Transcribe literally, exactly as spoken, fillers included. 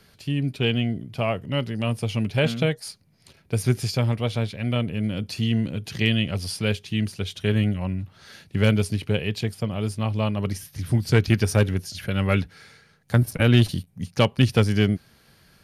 Team-Training-Tag, ne? Die machen es ja schon mit Hashtags. Mhm. Das wird sich dann halt wahrscheinlich ändern in uh, Team-Training, also slash Team, slash Training. Und die werden das nicht bei Ajax dann alles nachladen, aber die, die Funktionalität der Seite wird sich nicht verändern, weil, ganz ehrlich, ich, ich glaube nicht, dass sie den